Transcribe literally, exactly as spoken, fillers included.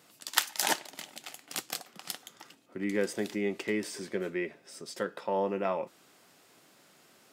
Who do you guys think the encased is going to be? So start calling it out.